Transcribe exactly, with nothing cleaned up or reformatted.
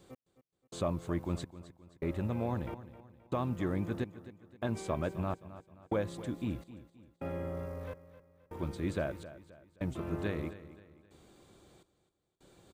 Some frequency eight in the morning, some during the day, and some at night, west to east. Frequencies at times of the day